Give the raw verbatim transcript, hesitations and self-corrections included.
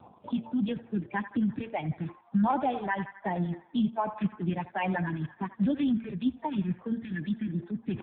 Studio Podcasting presenta Moda e Lifestyle, il podcast di Raffaella Manetta, dove intervista e racconta la vita di tutte